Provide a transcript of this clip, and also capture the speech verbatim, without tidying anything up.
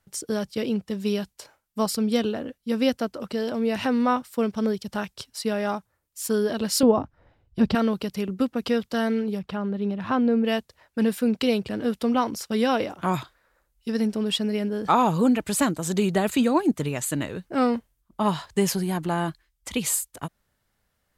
i att jag inte vet vad som gäller. Jag vet att okej, okay, om jag är hemma får en panikattack så gör jag si eller så. Jag kan åka till B U P-akuten, jag kan ringa det här numret. Men hur funkar det egentligen utomlands? Vad gör jag? Ah. Jag vet inte om du känner igen dig. Ja, ah, hundra procent. Alltså, det är ju därför jag inte reser nu. Ja. Ah, det är så jävla trist.